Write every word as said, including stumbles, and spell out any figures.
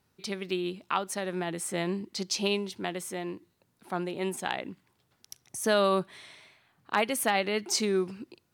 creativity outside of medicine to change medicine from the inside. So I decided to